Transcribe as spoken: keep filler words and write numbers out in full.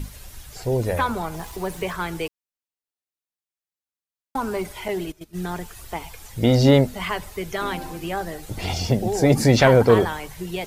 そうじゃよ。Someone was behind the Someone most holy did not expect. 美人。Perhaps they died with the others. 美人。ついつい喋るとる。Allies who yet